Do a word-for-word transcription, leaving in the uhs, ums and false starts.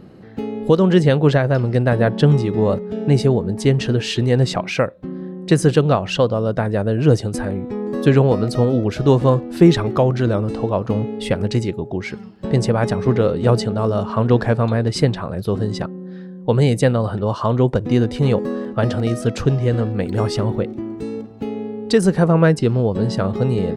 活动之前，故事 F M 跟大家征集过那些我们坚持了十年的小事儿，这次征稿受到了大家的热情参与，最终我们从五十多封非常高质量的投稿中选了这几个故事，并且把讲述者邀请到了杭州开放麦的现场来做分享。我们也见到了很多杭州本地的听友，完成了一次春天的美妙相会。这次开放麦节目，我们想和你